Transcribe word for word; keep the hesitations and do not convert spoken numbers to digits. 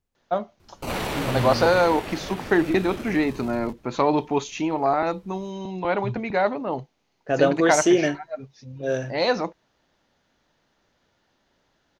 O negócio é o que suco fervia de outro jeito, né? O pessoal do postinho lá não, não era muito amigável, não. Cada um por si, né? Assim. É, é exato.